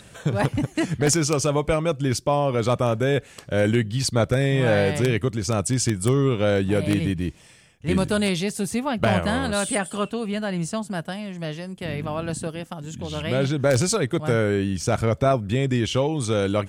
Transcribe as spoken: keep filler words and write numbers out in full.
Ouais. Mais c'est ça, ça va permettre les sports. J'entendais euh, le Guy ce matin ouais. euh, dire, écoute, les sentiers, c'est dur. Il euh, y a ouais. des... des, des Les motoneigistes aussi vont être ben, contents. Là. Pierre Croteau vient dans l'émission ce matin. J'imagine qu'il va avoir le sourire fendu jusqu'aux oreilles. Ben, c'est ça. Écoute, ouais. euh, ça retarde bien des choses. Euh,